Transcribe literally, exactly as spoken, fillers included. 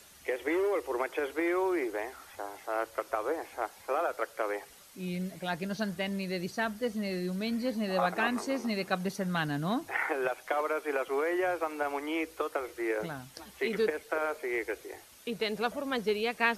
Que és viu, el formatge és viu i bé, s'ha de tractar bé, s'ha de tractar bé. I clar, aquí no s'entén ni de dissabtes, ni de diumenges, ni de vacances, ah, no, no, no. ni de cap de setmana, no? Les cabres i les ovelles han de munyir tots els dies. Clar. Sigui tu... festa, sigui que sigui. I tens la formatgeria a casa?